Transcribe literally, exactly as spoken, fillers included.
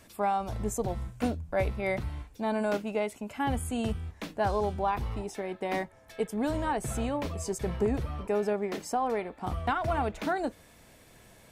from this little boot right here. And I don't know if you guys can kind of see that little black piece right there. It's really not a seal, it's just a boot that goes over your accelerator pump. Not when I would turn the